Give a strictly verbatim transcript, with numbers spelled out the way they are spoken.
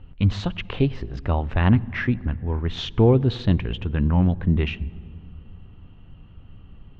In such cases, galvanic treatment will restore the centers to their normal condition.